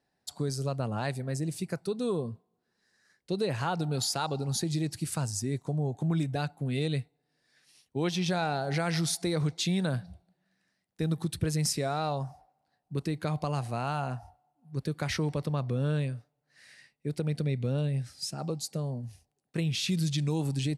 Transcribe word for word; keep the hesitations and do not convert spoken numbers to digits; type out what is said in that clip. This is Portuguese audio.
as coisas lá da live, mas ele fica todo, todo errado meu sábado, não sei direito o que fazer, como, como lidar com ele. Hoje já, já ajustei a rotina, tendo culto presencial, botei o carro para lavar, botei o cachorro para tomar banho, eu também tomei banho. Sábados estão preenchidos de novo, do jeito